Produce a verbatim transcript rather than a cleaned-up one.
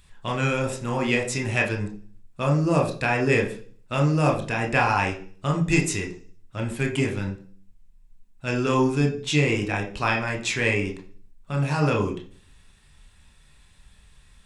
On earth nor yet in heaven, unloved I live, unloved I die, unpitied, unforgiven. A loathed jade I ply my trade, unhallowed,